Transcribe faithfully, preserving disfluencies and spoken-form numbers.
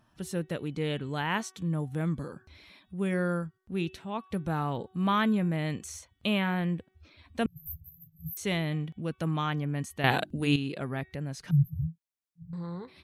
episode that we did last November, where we talked about monuments and the sin with the monuments that we erect in this country. Mm-hmm.